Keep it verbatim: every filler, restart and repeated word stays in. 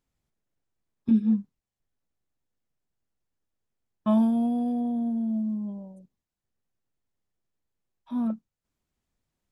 うんうん。ああ。はい。